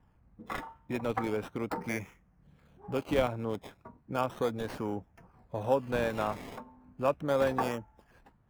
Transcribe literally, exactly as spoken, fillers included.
jednotlivé skrutky dotiahnuť. Následne sú hodné na zatmelenie.